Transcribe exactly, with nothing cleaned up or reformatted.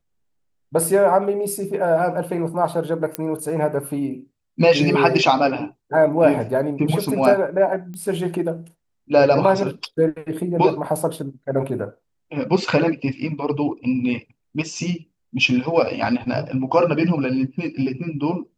بس يا عمي ميسي في عام ألفين واثناشر جاب لك اثنين وتسعين هدف في ماشي، دي في محدش عملها. عام في واحد، في يعني شفت موسم انت واحد. لاعب بيسجل كده؟ لا لا، ما والله غير حصلتش. تاريخيا لا، ما حصلش الكلام كده. بص خلينا متفقين برضو ان ميسي مش اللي هو، يعني احنا المقارنه بينهم، لان الاثنين الاثنين دول